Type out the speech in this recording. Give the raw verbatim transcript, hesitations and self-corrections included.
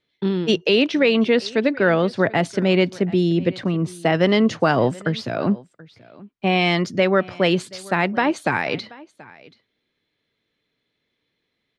The Mm. age ranges for the girls were estimated to be between seven and twelve or so, and they were placed side by side.